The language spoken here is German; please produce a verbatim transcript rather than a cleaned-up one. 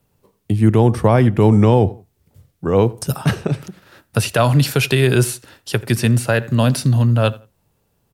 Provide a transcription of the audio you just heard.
If you don't try, you don't know, bro. So. Was ich da auch nicht verstehe, ist, ich habe gesehen, seit neunzehnhundertdreißig